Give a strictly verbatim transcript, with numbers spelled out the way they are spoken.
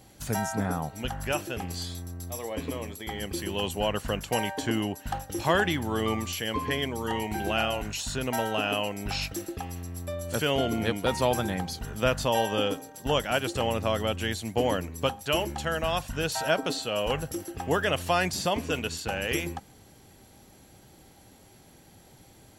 MacGuffins now. MacGuffins, otherwise known as the A M C Lowe's Waterfront twenty-two Party Room, Champagne Room, Lounge, Cinema Lounge, that's, Film. Yep, that's all the names. That's all the... Look, I just don't want to talk about Jason Bourne. But don't turn off this episode. We're going to find something to say.